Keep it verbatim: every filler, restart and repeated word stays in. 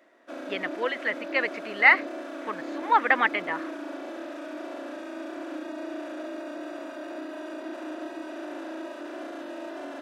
என்ன போலீஸ்ல சிக்க வச்சிட்டில்ல, பொண்ணு சும்மா விட மாட்டேன்டா.